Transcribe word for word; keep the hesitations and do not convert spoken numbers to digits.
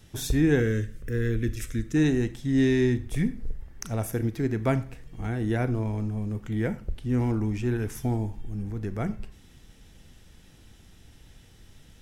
Aussi, euh, euh, les difficultés qui est due à la fermeture des banques. Hein, il y a nos, nos, nos clients qui ont logé les fonds au niveau des banques.